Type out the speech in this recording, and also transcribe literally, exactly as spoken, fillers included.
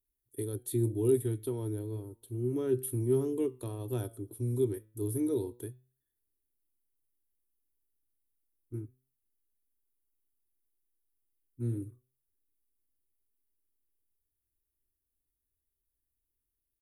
내가 지금 뭘 결정하냐가 정말 중요한 걸까가 약간 궁금해. 너 생각은 어때? 응, 응,